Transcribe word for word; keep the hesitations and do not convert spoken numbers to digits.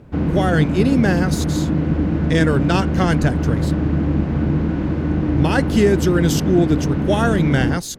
requiring any masks and are not contact tracing. My kids are in a school that's requiring masks